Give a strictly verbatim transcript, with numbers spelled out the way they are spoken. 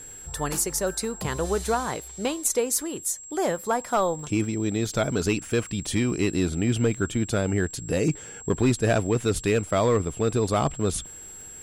twenty-six oh two Candlewood Drive, Mainstay Suites. Live like home. K V O E News Time is eight fifty-two. It is Newsmaker two time here today. We're pleased to have with us Dan Fowler of the Flint Hills Optimist.